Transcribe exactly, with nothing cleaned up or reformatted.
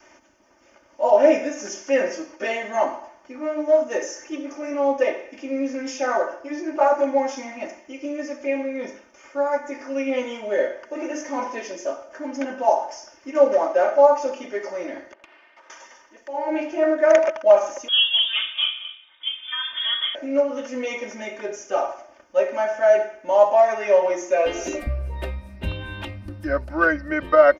Oh, hey, this is Finn's with Bang Rum. You're going to love this. Keep it clean all day. You can use it in the shower. Use it in the bathroom washing your hands. You can use it family use. Practically anywhere. Look at this competition stuff. It comes in a box. You don't want that box, so keep it cleaner. You follow me, camera guy? Watch this. You know the Jamaicans make good stuff. Like my friend Ma Barley always says. It brings me back